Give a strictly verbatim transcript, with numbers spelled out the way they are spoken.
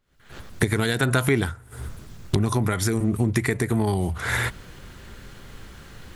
De que no haya tanta fila. Uno comprarse un, un tiquete como